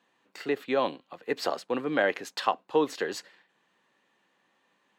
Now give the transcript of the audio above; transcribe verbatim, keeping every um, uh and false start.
Cliff Young of Ipsos, one of America's top pollsters,